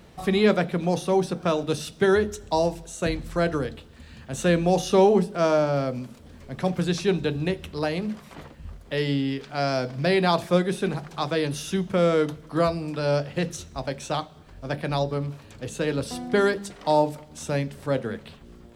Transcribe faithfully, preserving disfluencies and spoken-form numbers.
Fini avec un morceau s'appelle The Spirit of Saint Frederick. Et c'est un morceau, euh, une composition de Nick Lane. Et euh, Maynard Ferguson avait un super grand uh, hit avec ça, avec un album. Et c'est The Spirit of Saint Frederick.